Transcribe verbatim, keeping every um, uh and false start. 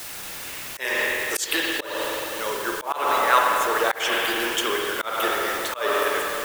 And the skid plate, you know, you're bottoming out before you actually get into it. You're not getting in tight. And if